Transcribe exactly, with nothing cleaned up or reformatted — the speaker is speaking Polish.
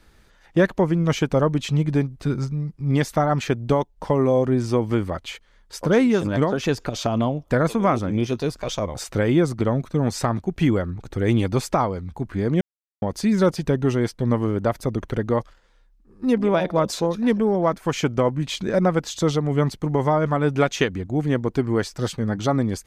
Jak powinno się to robić? Nigdy nie staram się dokoloryzowywać. Stray jest grą... Jak coś jest kaszaną, teraz uważaj, mi, że to jest kaszaną. Stray jest grą, którą sam kupiłem, której nie dostałem. Kupiłem ją w promocji z racji tego, że jest to nowy wydawca, do którego nie było, nie łatwo, nie było łatwo się dobić. Ja nawet szczerze mówiąc próbowałem, ale dla ciebie głównie, bo ty byłeś strasznie nagrzany, niestety